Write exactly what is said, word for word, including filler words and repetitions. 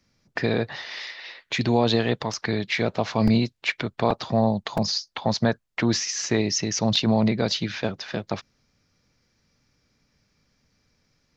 que tu dois gérer parce que tu as ta famille, tu peux pas tran- trans- transmettre tous ces, ces sentiments négatifs vers, vers ta